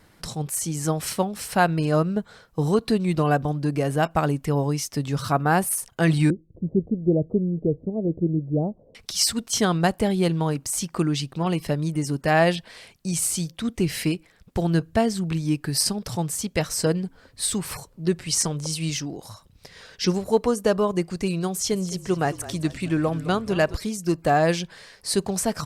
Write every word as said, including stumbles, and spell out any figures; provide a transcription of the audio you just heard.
trente-six enfants, femmes et hommes retenus dans la bande de Gaza par les terroristes du Hamas, un lieu qui s'occupe de la communication avec les médias, qui soutient matériellement et psychologiquement les familles des otages. Ici, tout est fait pour ne pas oublier que cent trente-six personnes souffrent depuis cent dix-huit jours. Je vous propose d'abord d'écouter une ancienne diplomate qui, depuis le lendemain de la prise d'otages, se consacre